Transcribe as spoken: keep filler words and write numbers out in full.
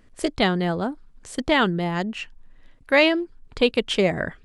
Sit down, Ella. Sit down, Madge. Graham, take a chair.